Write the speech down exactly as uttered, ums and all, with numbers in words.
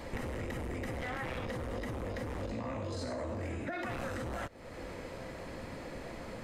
Models are only